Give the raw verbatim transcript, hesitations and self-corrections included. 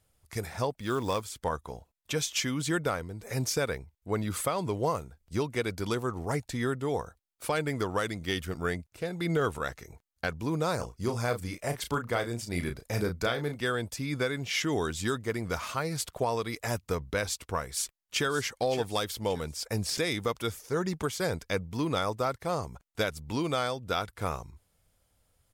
can help your love sparkle. Just choose your diamond and setting. When you've found the one, you'll get it delivered right to your door. Finding the right engagement ring can be nerve-wracking. At Blue Nile, you'll have the expert guidance needed and a diamond guarantee that ensures you're getting the highest quality at the best price. Cherish all of life's moments and save up to thirty percent at Blue Nile dot com. That's Blue Nile dot com.